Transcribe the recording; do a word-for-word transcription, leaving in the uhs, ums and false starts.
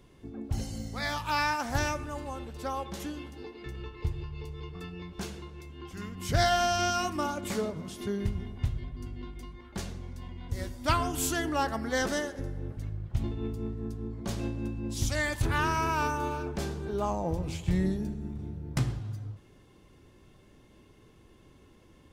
Well, I have no one to talk to, to tell my troubles to. It don't seem like I'm living since I lost you.